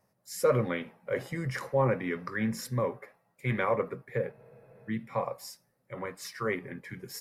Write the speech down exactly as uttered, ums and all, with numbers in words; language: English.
Suddenly a huge quantity of green smoke came out of the pit, three puffs, and went straight into the